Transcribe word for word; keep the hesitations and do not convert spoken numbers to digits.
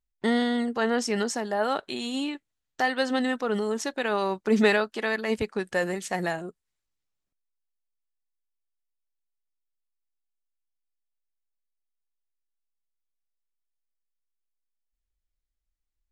Mm, bueno, sí, uno salado y tal vez me anime por uno dulce, pero primero quiero ver la dificultad del salado.